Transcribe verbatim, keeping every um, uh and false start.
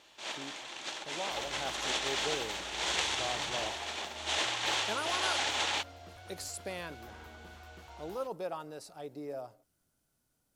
See, the law will have to obey God's law. And I want to expand a little bit on this idea